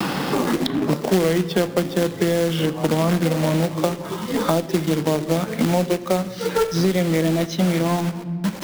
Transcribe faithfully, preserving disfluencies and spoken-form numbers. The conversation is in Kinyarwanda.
gukuraho icyapa cya peyaje ku ruhande rumanuka hategerwaga imodoka z'i Remera na Kimironko.